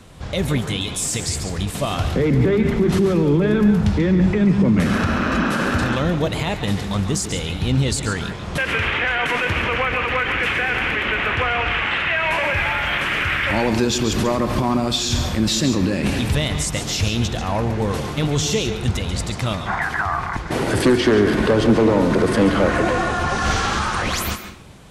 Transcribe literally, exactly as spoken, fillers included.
Every day at six forty-five. A date which will live in infamy. To learn what happened on this day in history. This is terrible. This is the one of the worst catastrophes in the world. All of this was brought upon us in a single day. Events that changed our world and will shape the days to come. The future doesn't belong to the faint-hearted.